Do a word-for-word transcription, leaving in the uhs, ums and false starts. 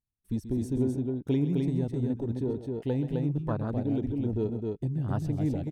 ഫിസ്പേസുകൾ clean ചെയ്യാത്തതിനെക്കുറിച്ച് client പരാതികൾ ലഭിക്കുന്നത് എന്നെ ആശങ്കയിലാക്കി.